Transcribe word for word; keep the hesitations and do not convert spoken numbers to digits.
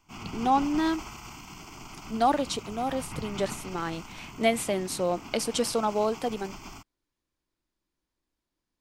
non, non, non restringersi mai, nel senso, è successo una volta di mantenere